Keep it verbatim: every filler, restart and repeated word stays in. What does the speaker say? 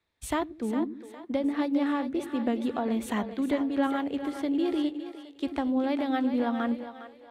Satu, dan hanya habis dibagi oleh satu dan bilangan itu sendiri. Kita mulai dengan bilangan